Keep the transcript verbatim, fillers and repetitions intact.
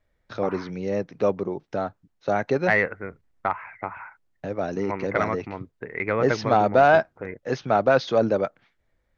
صح. خوارزميات جبر وبتاع، صح كده؟ ايوه صح صح. عيب عليك، من عيب كلامك عليك. منطق، اجاباتك برضو اسمع بقى، منطقية. اسمع بقى السؤال ده بقى.